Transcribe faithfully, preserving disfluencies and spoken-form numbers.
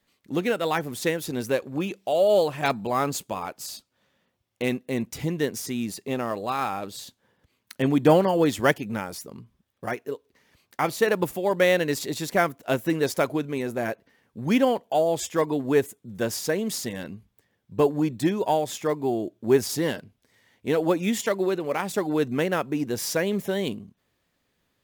looking at the life of Samson is that we all have blind spots and, and tendencies in our lives, and we don't always recognize them, right? I've said it before, man, and it's, it's just kind of a thing that stuck with me, is that we don't all struggle with the same sin, but we do all struggle with sin. You know, what you struggle with and what I struggle with may not be the same thing,